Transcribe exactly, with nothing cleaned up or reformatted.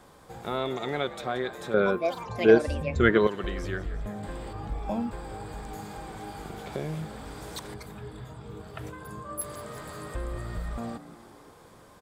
Um, I'm gonna tie it to this, this to make it a little bit easier. Okay.